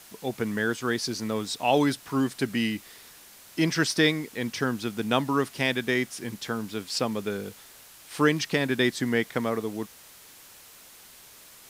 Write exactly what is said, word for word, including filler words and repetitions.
open mayor's races, and those always prove to be interesting in terms of the number of candidates, in terms of some of the fringe candidates who may come out of the wood.